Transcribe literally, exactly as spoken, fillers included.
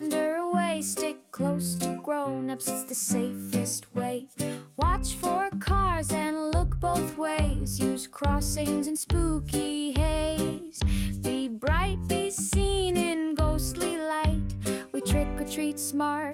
underway. Stick close to grown-ups, it's the safest way. Watch for cars and look both ways. Use crossings in spooky haze. Be bright, be seen in ghostly light. We trick or treat smart.